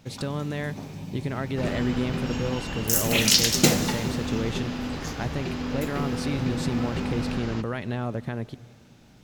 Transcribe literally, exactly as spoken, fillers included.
are still in there. You can argue that every game for the Bills because they're always facing the same situation. I think later on in the season you'll see more Case Keenum, but right now they're kind of